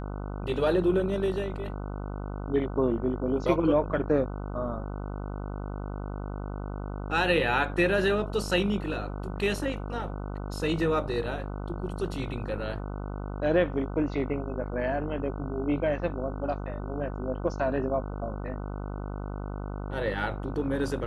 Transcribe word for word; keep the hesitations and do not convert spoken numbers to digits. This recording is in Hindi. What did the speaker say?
दिलवाले दुल्हनिया ले जाएंगे। बिल्कुल बिल्कुल उसी को लॉक करते हैं। हाँ अरे यार तेरा जवाब तो सही निकला। तू कैसे इतना सही जवाब दे रहा है? तू कुछ तो चीटिंग कर रहा है। अरे बिल्कुल चीटिंग नहीं कर रहा यार, मैं देखो मूवी का ऐसे बहुत बड़ा फैन हूँ मैं, तो मेरे को सारे जवाब पता होते हैं। अरे यार तू तो मेरे से